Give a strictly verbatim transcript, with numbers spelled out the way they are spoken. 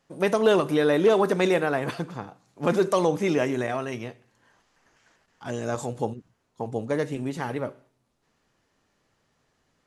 ไม่ต้องเลือกหรอกเรียนอะไรเลือกว่าจะไม่เรียนอะไรมากกว่ามันต้องลงที่เหลืออยู่แล้วอะไรอย่างเงี้ยเออแล้วของผมของผมก็จะทิ้งวิชาที่แบบ